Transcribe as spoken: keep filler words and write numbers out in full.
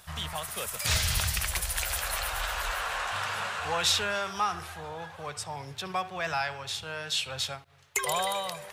地方特色。我是曼福，我从津巴布韦来，我是学生。哦，